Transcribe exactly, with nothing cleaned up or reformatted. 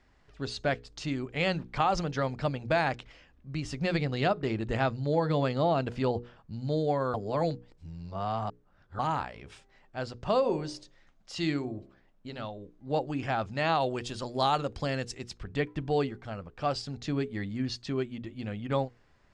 with respect to, and Cosmodrome coming back, be significantly updated to have more going on, to feel more live, as opposed to, you know, what we have now, which is a lot of the planets, it's predictable, you're kind of accustomed to it, you're used to it, you do, you know, you don't